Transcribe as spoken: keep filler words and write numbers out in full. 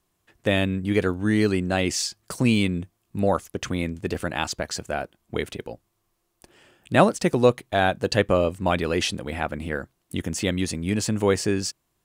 then you get a really nice, clean morph between the different aspects of that wavetable. Now let's take a look at the type of modulation that we have in here. You can see I'm using unison voices.